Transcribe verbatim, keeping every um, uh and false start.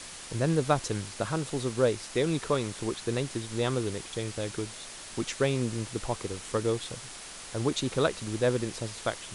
And then the vatams, the handfuls of reis, the only coins for which the natives of the Amazon exchanged their goods, which rained into the pocket of Fragoso, and which he collected with evident satisfaction.